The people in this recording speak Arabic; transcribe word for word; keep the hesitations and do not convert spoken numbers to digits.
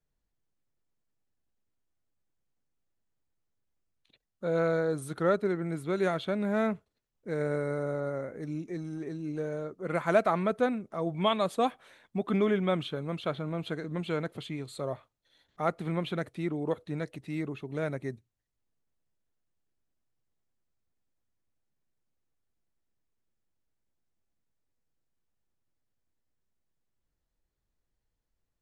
آه الذكريات اللي بالنسبة لي عشانها آه ال ال ال الرحلات عامة، أو بمعنى أصح ممكن نقول الممشى الممشى عشان الممشى الممشى هناك فشيخ الصراحة. قعدت في الممشى هناك كتير، ورحت هناك كتير، وشغلانة كده.